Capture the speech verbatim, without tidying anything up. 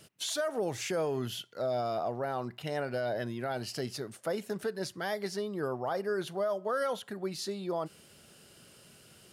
several shows uh, around Canada and the United States. Faith and Fitness Magazine, you're a writer as well. Where else could we see you on?